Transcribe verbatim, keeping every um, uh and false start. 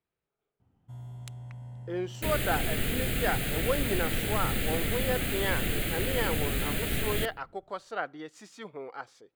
Nsuo da ɛtene bi a ɛwɔ nyinaso a wɔn ho yɛ den a nkanea a wɔn ahosuo yɛ akokɔsrade sisi ho ase.